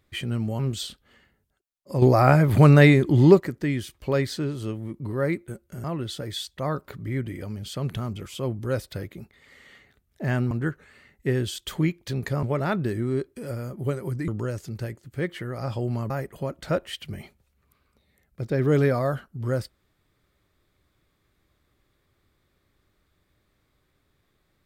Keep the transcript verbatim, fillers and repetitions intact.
and one's alive when they look at these places of great, I'll just say stark beauty. I mean, sometimes they're so breathtaking. And wonder is tweaked and come. What I do uh, when with your breath and take the picture, I hold my bite what touched me. But they really are breath.